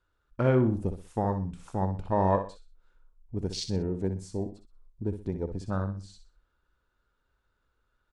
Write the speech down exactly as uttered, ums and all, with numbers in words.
Oh, the fond, fond heart, with a sneer of insult, lifting up his hands.